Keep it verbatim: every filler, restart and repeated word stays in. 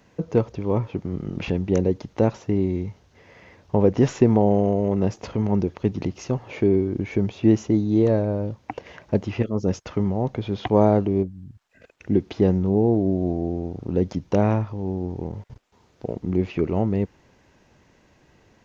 auteur, tu vois. Je- J'aime bien la guitare, c'est, on va dire, c'est mon instrument de prédilection. Je, je me suis essayé à, à différents instruments, que ce soit le, le piano ou la guitare ou bon, le violon, mais